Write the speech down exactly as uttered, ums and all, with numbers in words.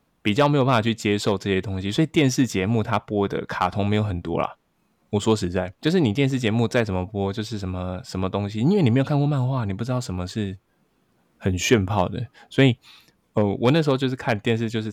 比较没有办法去接受这些东西，所以电视节目它播的卡通没有很多啦。我说实在，就是你电视节目再怎么播，就是什么什么东西，因为你没有看过漫画，你不知道什么是很炫炮的，所以呃，我那时候就是看电视，就是